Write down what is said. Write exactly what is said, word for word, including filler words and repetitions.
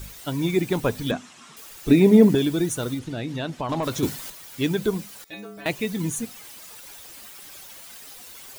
അംഗീകരിക്കാൻ പറ്റില്ല. Premium delivery സർവീസിനായി ഞാൻ പണമടച്ചു, എന്നിട്ടും എന്റെ പാക്കേജ് മിസ്സിംഗ്.